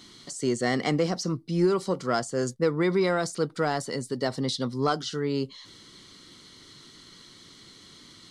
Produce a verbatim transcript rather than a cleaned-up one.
season, and they have some beautiful dresses. The Riviera slip dress is the definition of luxury.